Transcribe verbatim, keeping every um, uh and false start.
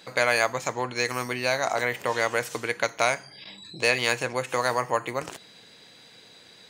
पहला यहाँ पर सपोर्ट देखने को मिल जाएगा। अगर स्टॉक यहाँ पर इसको ब्रेक करता है देन यहाँ से हमको स्टॉक है वन फोर्टी वन